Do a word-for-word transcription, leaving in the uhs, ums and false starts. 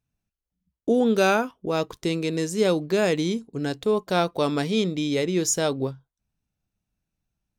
Unga wa kutengenezea ugali unatoka kwa mahindi yaliyosagwa.